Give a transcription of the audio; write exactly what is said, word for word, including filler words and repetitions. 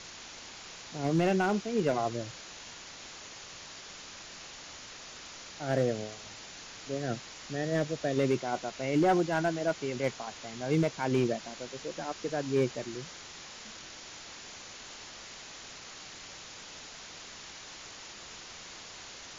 आ, मेरा नाम सही जवाब है। अरे वो देखा, मैंने आपको पहले भी कहा था, पहेलियां बुझाना मेरा फेवरेट पास टाइम है। अभी मैं खाली ही बैठा था तो सोचा आपके साथ ये कर लूं।